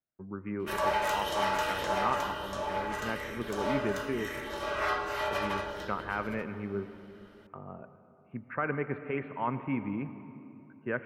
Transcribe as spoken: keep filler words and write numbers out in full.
review if it's off on that guy or not off on that guy. We can actually look at what you did too. He was not having it, and he was uh, he tried to make his case on T V.